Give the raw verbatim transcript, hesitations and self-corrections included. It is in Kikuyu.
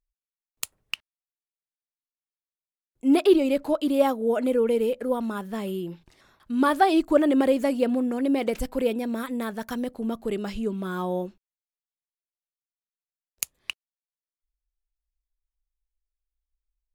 Nĩ irio irĩkũ irĩagwo nĩ rũrĩrĩ rwa Maathai? Maathai kuona nĩ marĩithagia mũno nĩ mendete kũrĩa nyama na thakame kuma kũrĩ mahiũ mao.